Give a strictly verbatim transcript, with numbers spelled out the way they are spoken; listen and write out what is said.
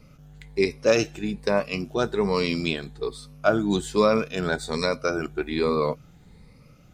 Está escrita en cuatro movimientos, algo usual en las sonatas del período.